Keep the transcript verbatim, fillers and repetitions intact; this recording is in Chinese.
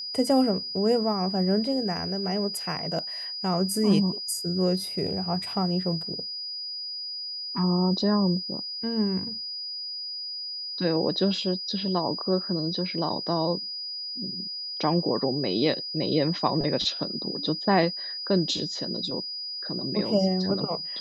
他叫什么我也忘了，反正这个男的蛮有才的，然后自己嗯，作词作曲，然后唱那首歌。啊，这样子。嗯，对，我就是就是老歌，可能就是老到嗯张国荣、梅艳梅艳芳那个程度，就再更之前的就可能没有 OK，真的。我懂。